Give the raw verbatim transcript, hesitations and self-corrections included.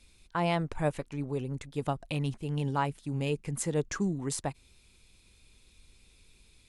I am perfectly willing to give up anything in life you may consider too respectable.